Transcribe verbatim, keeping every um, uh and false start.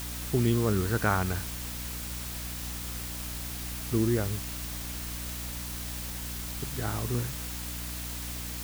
พรุ่งนี้เป็นวันหยุดราชการนะรู้หรือยังยาวด้วย